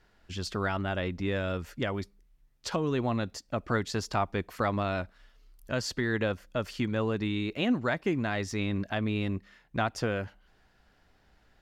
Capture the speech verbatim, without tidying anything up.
just around that idea of, yeah, we totally want to approach this topic from a, a spirit of, of humility and recognizing, I mean, not to